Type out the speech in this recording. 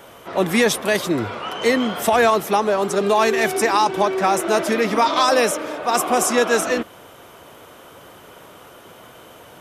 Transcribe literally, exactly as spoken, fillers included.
Und wir sprechen in Feuer und Flamme, unserem neuen F C A-Podcast, natürlich über alles, was passiert ist in